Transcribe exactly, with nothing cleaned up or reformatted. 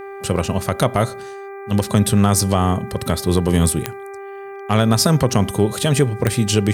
przepraszam, o fuck-upach, no bo w końcu nazwa podcastu zobowiązuje. Ale na samym początku chciałem cię poprosić, żebyś